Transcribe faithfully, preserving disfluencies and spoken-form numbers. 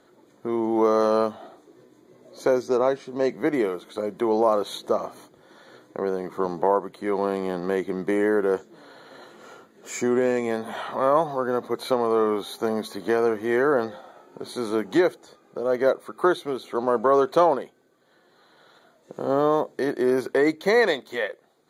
who uh, says that I should make videos because I do a lot of stuff. Everything from barbecuing and making beer to shooting, and well, we're going to put some of those things together here, and this is a gift that I got for Christmas from my brother Tony. Well, it is a Canon kit.